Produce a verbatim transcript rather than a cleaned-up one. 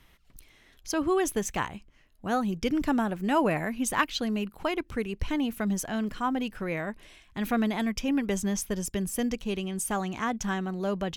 So who is this guy? Well, he didn't come out of nowhere. He's actually made quite a pretty penny from his own comedy career and from an entertainment business that has been syndicating and selling ad time on low-budget